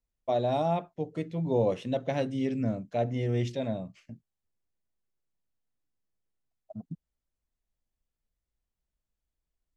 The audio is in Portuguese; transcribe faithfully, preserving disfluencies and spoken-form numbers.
Trabalhar porque tu gosta, não é por causa de dinheiro, não. Por causa de dinheiro extra, não.